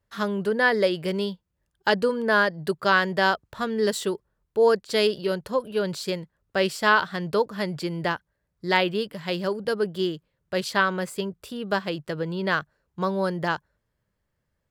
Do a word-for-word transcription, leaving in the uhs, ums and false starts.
ꯍꯪꯗꯨꯅ ꯂꯩꯒꯅꯤ, ꯑꯗꯨꯝꯅ ꯗꯨꯀꯥꯟꯗ ꯐꯝꯂꯁꯨ ꯄꯣꯠ ꯆꯩ ꯌꯣꯟꯊꯣꯛ ꯌꯣꯟꯁꯤꯟ ꯄꯩꯁꯥ ꯍꯟꯗꯣꯛ ꯍꯟꯖꯤꯟꯗ ꯂꯥꯏꯔꯤꯛ ꯍꯩꯍꯧꯗꯕꯒꯤ ꯄꯩꯁꯥ ꯃꯁꯤꯡ ꯊꯤꯕ ꯍꯩꯇꯕꯅꯤꯅ ꯃꯉꯣꯟꯗ